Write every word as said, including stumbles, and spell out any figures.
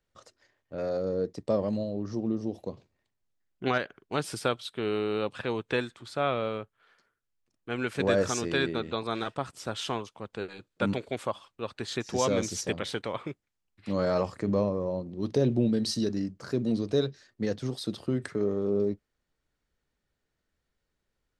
Euh, t'es pas vraiment au jour le jour, quoi. Ouais, ouais, c'est ça, parce que après hôtel, tout ça, euh, même le fait Ouais, d'être un hôtel et d'être c'est dans un appart, ça change, quoi. T'as t'as Mm, ton confort. Genre, t'es chez c'est toi, ça, même c'est si t'es pas ça. chez toi. Ouais, alors que bah, en hôtel, bon, même s'il y a des très bons hôtels, mais il y a toujours ce truc euh,